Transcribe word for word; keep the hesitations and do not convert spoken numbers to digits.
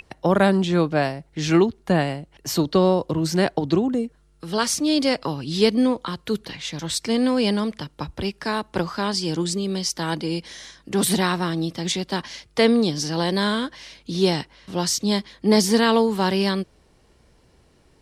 oranžové, žluté. Jsou to různé odrůdy? Vlastně jde o jednu a tutéž rostlinu, jenom ta paprika prochází různými stádii dozrávání, takže ta temně zelená je vlastně nezralou variantou.